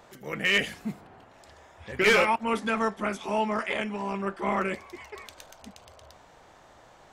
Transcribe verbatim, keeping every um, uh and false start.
Oh, nee. Because I almost never press home or end while I'm recording.